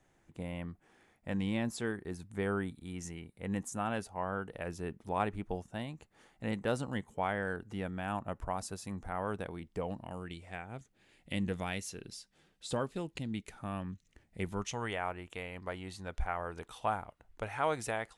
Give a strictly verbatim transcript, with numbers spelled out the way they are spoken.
game? And the answer is very easy, and it's not as hard as it, a lot of people think, and it doesn't require the amount of processing power that we don't already have in devices. Starfield can become a virtual reality game by using the power of the cloud. But how exactly